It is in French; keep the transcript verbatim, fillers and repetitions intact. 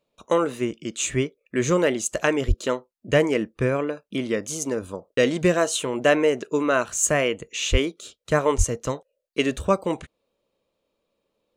enlevé et tué le journaliste américain Daniel Pearl il y a dix-neuf ans. La libération d'Ahmed Omar Saed Sheikh, quarante-sept ans, et de trois complices